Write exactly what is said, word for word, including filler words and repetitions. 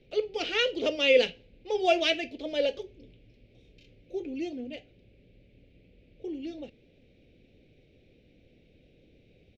ไอ้มาห้ามกูทำไมล่ะมาโวยวายใส่กูทำไมล่ะก็กูดูเรื่องแล้วเนี่ยกูดูเรื่องมา